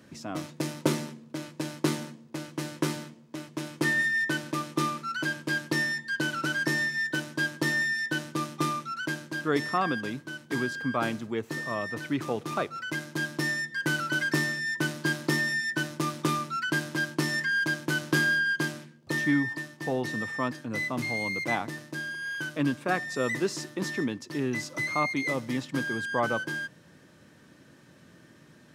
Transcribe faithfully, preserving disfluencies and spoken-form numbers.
sound. Very commonly, it was combined with uh, the three-fold pipe. Two holes in the front and a thumb hole in the back. And in fact, uh, this instrument is a copy of the instrument that was brought up